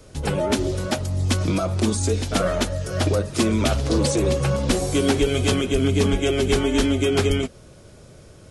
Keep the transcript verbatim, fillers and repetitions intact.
My pussy, uh, what in my pussy? Gimme, gimme, gimme, gimme, gimme, gimme, gimme, gimme, gimme, gimme.